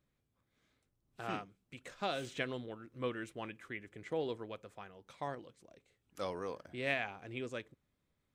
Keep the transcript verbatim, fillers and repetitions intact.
um, hmm. because General Motors wanted creative control over what the final car looked like. Oh, really? Yeah, and he was like,